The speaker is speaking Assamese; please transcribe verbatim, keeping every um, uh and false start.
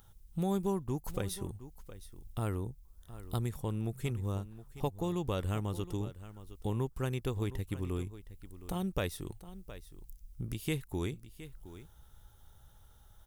মই বৰ দুখ পাইছো আৰু আমি সন্মুখীন হোৱা সকলো বাধাৰ মাজতো অনুপ্ৰাণিত হৈ থাকিবলৈ টান পাইছো, বিশেষকৈ